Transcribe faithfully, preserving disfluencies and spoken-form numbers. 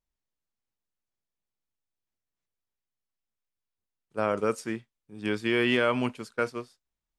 La verdad sí. Yo sí veía muchos casos